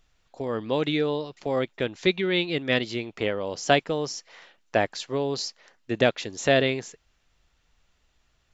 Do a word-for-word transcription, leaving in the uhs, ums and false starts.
core module for configuring and managing payroll cycles, tax rules, deduction settings,